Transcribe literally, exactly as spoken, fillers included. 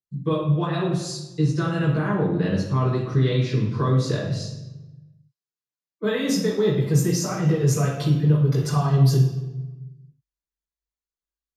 But what else is done in a barrel then as part of the creation process? Well, it is a bit weird because they cited it as like keeping up with the times and